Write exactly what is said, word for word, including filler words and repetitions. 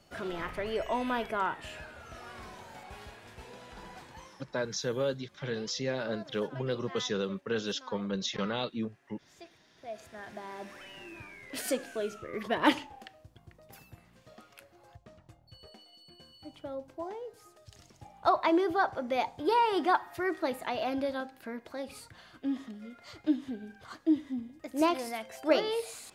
coming after you. Oh my gosh. Per tant, saber diferenciar entre una agrupació d'empreses convencional i un club. Sixth place, not bad. Sixth place, very bad. twelve points. Oh, I move up a bit. Yay, got third place. I ended up third place. Mm-hmm. Mm-hmm. Mm-hmm. Next, next race. Place.